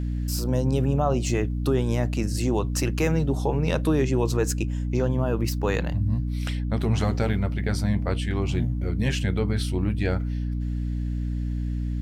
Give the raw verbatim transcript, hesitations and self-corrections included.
sme nevnímali, že tu je nejaký život cirkevný, duchovný a tu je život svetský, že oni majú byť spojené. Uh-huh. Na tom žaltári napríklad sa mi páčilo, že v dnešnej dobe sú ľudia